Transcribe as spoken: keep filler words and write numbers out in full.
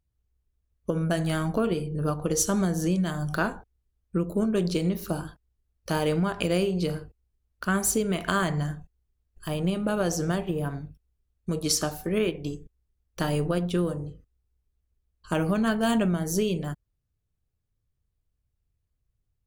Omu banyankore nibakoresa amaziina nka Rukundo Jennifer, Ntaremwa Elijah, Kansiime Anna, Ainembabazi Mariam, Mugisha Fred, Ntahibwa John. Hariho n'agandi maziina